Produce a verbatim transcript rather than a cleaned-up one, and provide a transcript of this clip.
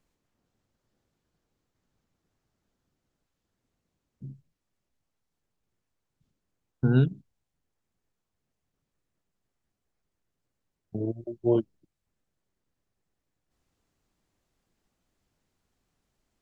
Hum. Oi.